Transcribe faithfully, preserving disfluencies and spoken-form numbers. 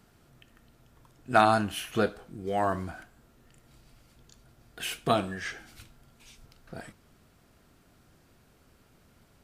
non-slip warm sponge thing.